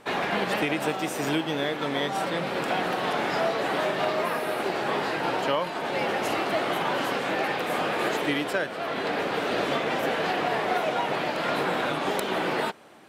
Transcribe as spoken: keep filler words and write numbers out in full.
štyridsať tisíc ľudí na jednom mieste. Čo? štyridsať?